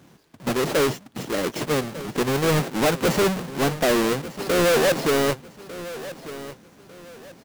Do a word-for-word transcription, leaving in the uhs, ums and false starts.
but that's why it's, it's like extend. You can only have one person, one tower. So what's your